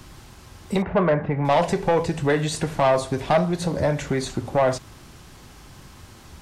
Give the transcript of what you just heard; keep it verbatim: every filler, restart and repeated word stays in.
Implementing multi-ported register files with hundreds of entries requires